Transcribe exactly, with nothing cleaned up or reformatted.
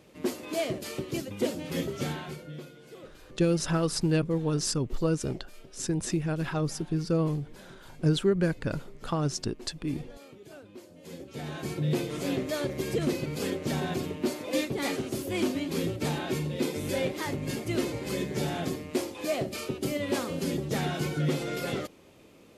Yeah, give it to me. Joe's house never was so pleasant since he had a house of his own, as Rebecca caused it to be.